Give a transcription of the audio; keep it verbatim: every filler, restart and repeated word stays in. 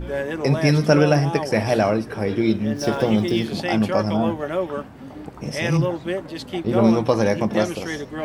Entiendo tal vez la gente que se deja de lavar el cabello y en cierto momento dice como, ah, no pasa nada. Porque sí. Y lo mismo pasaría con rastas.